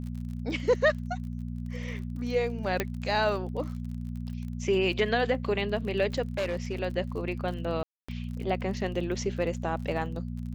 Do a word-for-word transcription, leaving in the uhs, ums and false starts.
Bien marcado. Sí, yo no los descubrí en dos mil ocho, pero sí los descubrí cuando la canción de Lucifer estaba pegando.